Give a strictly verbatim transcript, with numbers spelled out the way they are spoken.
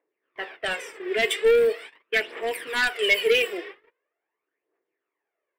तपता सूरज हो या खौफनाक लहरें हो,